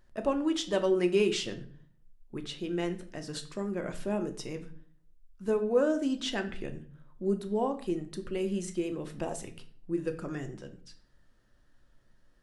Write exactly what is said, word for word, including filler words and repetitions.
upon which double negation, which he meant as a stronger affirmative, the worthy champion would walk in to play his game of basic with the commandant.